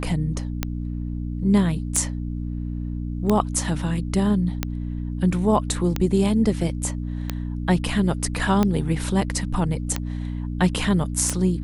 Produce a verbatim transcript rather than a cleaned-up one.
second. Night. What have I done? And what will be the end of it? I cannot calmly reflect upon it. I cannot sleep.